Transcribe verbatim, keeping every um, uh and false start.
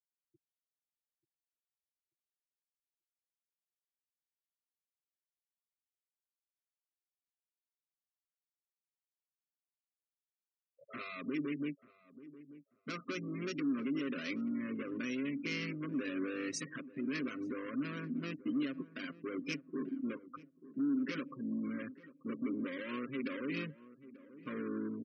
À, biết biết biết nó có nói chung là cái giai đoạn gần đây cái vấn đề về sát hạch thì mấy bằng đồ nó nó chuyển giao phức tạp, rồi cái luật cái luật hình luật đường bộ thay đổi, hồi